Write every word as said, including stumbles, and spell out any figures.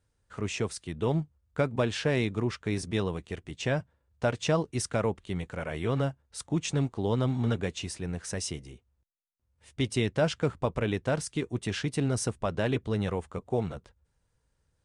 Хрущевский дом, как большая игрушка из белого кирпича, торчал из коробки микрорайона скучным клоном многочисленных соседей. В пятиэтажках по-пролетарски утешительно совпадали планировка комнат,